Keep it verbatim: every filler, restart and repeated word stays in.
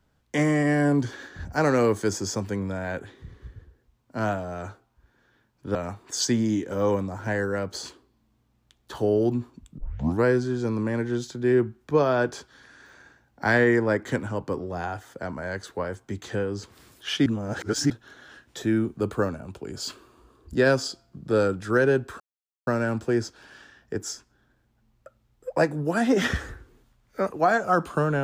And I don't know if this is something that uh, the C E O and the higher-ups told supervisors and the managers to do, but I like couldn't help but laugh at my ex-wife because she must to the pronoun police. Yes, the dreaded pronoun police. It's like, why, why are pronouns